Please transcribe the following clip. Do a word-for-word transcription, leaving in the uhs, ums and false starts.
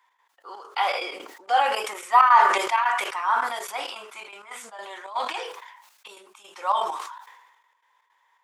درجة الزعل بتاعتك عاملة ازاي. انت بالنسبة للراجل انت دراما،